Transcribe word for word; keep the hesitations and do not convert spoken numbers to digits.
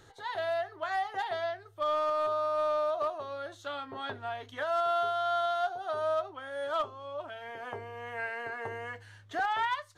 Sitting, waiting for someone like you. Oh, hey, just